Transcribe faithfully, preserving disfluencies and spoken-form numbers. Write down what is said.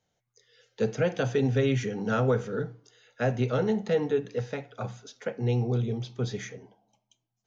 The threat of invasion, however, had the unintended effect of threatening William's position.